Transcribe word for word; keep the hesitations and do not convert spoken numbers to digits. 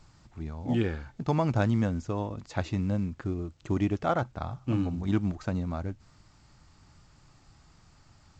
예. 도망 다니면서 자신은 그 교리를 따랐다. 음. 뭐 일부 목사님의 말을